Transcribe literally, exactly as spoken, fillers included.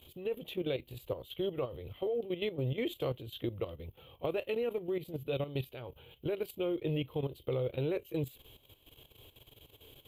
It's never too late to start scuba diving. How old were you when you started scuba diving? Are there any other reasons that I missed out? Let us know in the comments below, and let's ins